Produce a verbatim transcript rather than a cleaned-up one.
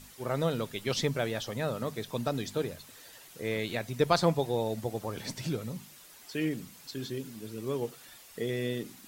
currando en lo que yo siempre había soñado, ¿no? Que es contando historias. Eh, y a ti te pasa un poco, un poco por el estilo, ¿no? Sí, sí, sí, desde luego. Eh,